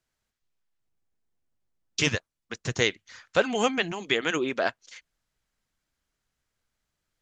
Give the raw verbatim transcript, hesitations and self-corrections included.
كده بالتتالي. فالمهم انهم بيعملوا ايه بقى؟